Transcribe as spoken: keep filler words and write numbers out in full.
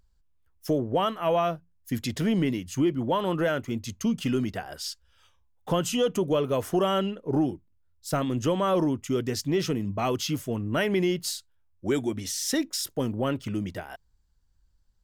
for one hour fifty-three minutes, wey be one hundred twenty-two kilometers. Continue to Gwalgafuran Road, Sam Njoma Road to your destination in Bauchi for nine minutes, wey go be six point one kilometers.